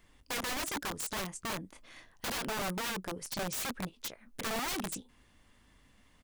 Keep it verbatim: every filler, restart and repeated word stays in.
Now, there was a ghost last month. I don't know a real ghost in his super nature, but in a magazine.